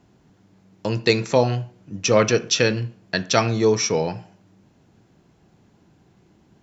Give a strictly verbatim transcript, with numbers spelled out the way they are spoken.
Ng Teng Fong Georgette Chen and Zhang Youshuo